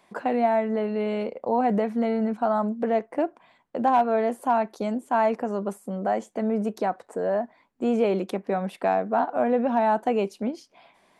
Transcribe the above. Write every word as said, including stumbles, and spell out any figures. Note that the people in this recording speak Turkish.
kariyerleri, o hedeflerini falan bırakıp daha böyle sakin, sahil kasabasında işte müzik yaptığı, D J'lik yapıyormuş galiba. Öyle bir hayata geçmiş.